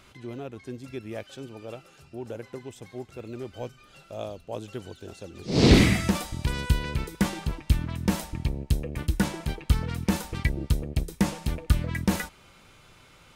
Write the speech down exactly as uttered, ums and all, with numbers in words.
जो है ना रतन जी के रिएक्शंस वगैरह वो डायरेक्टर को सपोर्ट करने में बहुत पॉजिटिव होते हैं असल में।